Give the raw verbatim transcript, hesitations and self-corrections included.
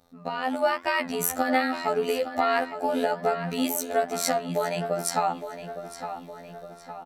बालुवाका ढिस्कनाहरूले पार्कको लगभग बीस प्रतिशत बनेको छ।